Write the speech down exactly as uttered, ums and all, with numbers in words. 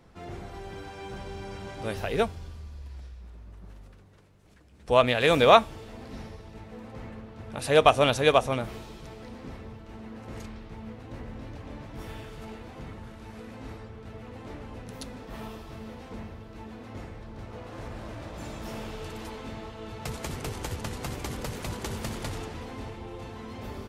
¿Dónde se ha ido? Pues mírale, ¿dónde va? Ha salido para zona, ha salido para zona.